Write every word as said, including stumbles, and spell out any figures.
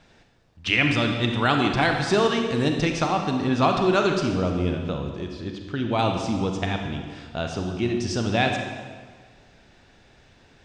jams on, around the entire facility and then takes off and, and is on to another team around the N F L. It's, it's pretty wild to see what's happening. Uh, so we'll get into some of that.